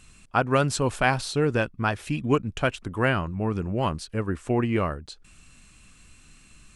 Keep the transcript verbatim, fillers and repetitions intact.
I'd run so fast, sir, that my feet wouldn't touch the ground more than once every forty yards.